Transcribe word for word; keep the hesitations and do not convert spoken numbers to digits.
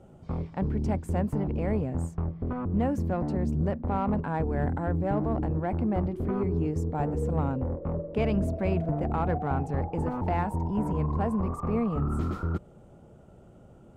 and protect sensitive areas. Nose filters, lip balm, and eyewear are available and recommended for your use by the salon. Getting sprayed with the Auto Bronzer is a fast, easy, and pleasant experience.